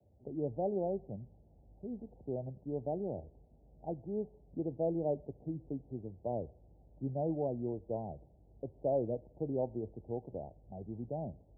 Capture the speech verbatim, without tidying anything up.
But your evaluation, whose experiment do you evaluate? I guess you'd evaluate the key features of both. Do you know why yours died? If so, that's pretty obvious to talk about. Maybe we don't.